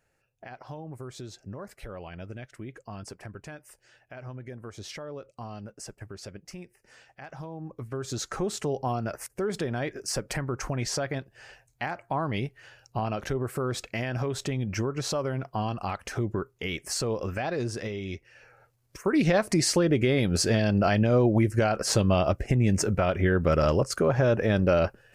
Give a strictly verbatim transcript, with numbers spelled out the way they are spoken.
At home versus North Carolina the next week on September tenth. At home again versus Charlotte on September seventeenth. At home versus Coastal on Thursday night, September twenty-second. At Army on October first, and hosting Georgia Southern on October eighth. So that is a pretty hefty slate of games, and I know we've got some uh, opinions about here, but uh, let's go ahead and uh,